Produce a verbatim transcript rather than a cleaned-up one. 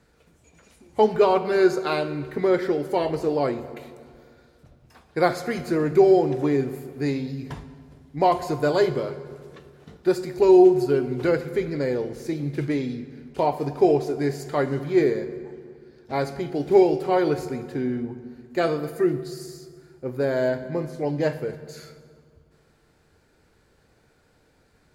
Home gardeners and commercial farmers alike, our streets are adorned with the marks of their labour. Dusty clothes and dirty fingernails seem to be par for the course at this time of year, as people toil tirelessly to gather the fruits of their months-long effort.